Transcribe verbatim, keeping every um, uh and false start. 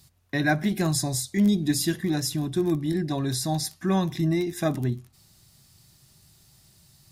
Elle applique un sens unique de circulation automobile dans le sens plan incliné Fabry.